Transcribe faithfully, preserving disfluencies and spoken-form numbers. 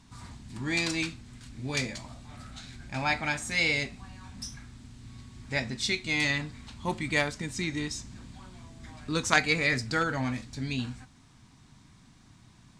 really well. And like when I said that the chicken, hope you guys can see this, looks like it has dirt on it to me.